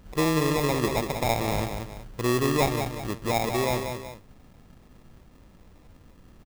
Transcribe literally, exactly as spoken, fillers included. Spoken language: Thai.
พรุ่งนี้มันยังหยุดการแสดงนะรู้หรือยังหยุดยาวด้วย